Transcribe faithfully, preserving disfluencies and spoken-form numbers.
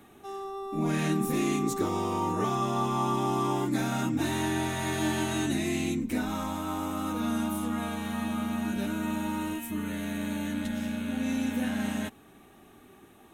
When things go wrong, a man ain't got a friend, a friend.